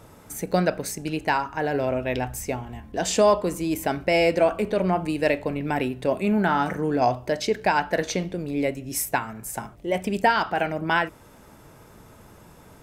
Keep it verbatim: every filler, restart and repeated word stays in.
seconda possibilità alla loro relazione. Lasciò così San Pedro e tornò a vivere con il marito in una roulotte a circa trecento miglia di distanza. Le attività paranormali